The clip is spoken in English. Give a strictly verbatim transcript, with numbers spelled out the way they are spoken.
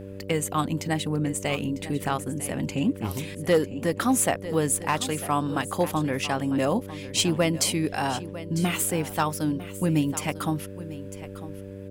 is on International Women's Day in two thousand seventeen. Mm-hmm. The the concept was actually from my co-founder Charlene Liu. She went to a massive thousand women tech conference